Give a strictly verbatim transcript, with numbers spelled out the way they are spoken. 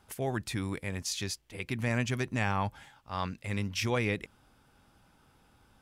forward to, and it's just take advantage of it now um, and enjoy it.